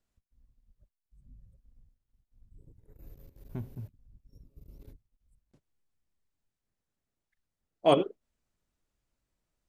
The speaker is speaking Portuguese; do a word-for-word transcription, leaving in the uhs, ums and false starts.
Olha,